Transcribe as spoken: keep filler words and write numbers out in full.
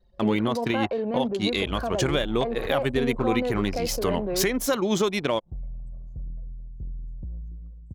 i nostri occhi e il nostro cervello a vedere dei colori che non esistono, senza l'uso di droghe.